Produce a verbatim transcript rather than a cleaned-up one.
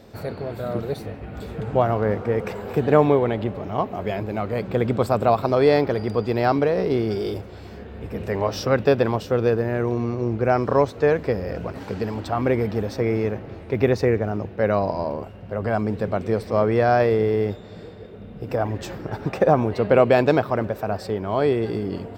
hacer como entrenador de esto? Bueno, que, que, que tenemos muy buen equipo, ¿no? Obviamente, no, que, que el equipo está trabajando bien, que el equipo tiene hambre y, y que tengo suerte, tenemos suerte de tener un, un gran roster que, bueno, que tiene mucha hambre y que quiere seguir, que quiere seguir ganando, pero, pero quedan veinte partidos todavía y, y queda mucho, queda mucho, pero obviamente mejor empezar así, ¿no? Y, y